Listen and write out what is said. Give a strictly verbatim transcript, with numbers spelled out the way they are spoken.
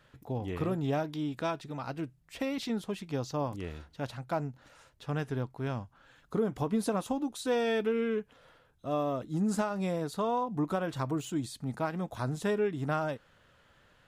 예. 그런 이야기가 지금 아주 최신 소식이어서 예. 제가 잠깐 전해드렸고요. 그러면 법인세나 소득세를 어, 인상해서 물가를 잡을 수 있습니까? 아니면 관세를 인하